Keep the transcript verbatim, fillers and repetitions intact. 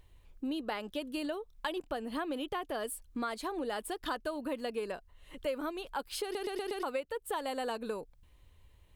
मी बँकेत गेलो आणि पंधरा मिनिटांतच माझ्या मुलाचं खातं उघडलं गेलं, तेव्हा मी अक्षरशः हवेतच चालायला लागलो.